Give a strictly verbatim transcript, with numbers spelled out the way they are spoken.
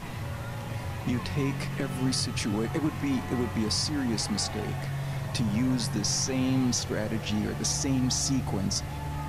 You take every situation. It would be it would be a serious mistake to use the same strategy or the same sequence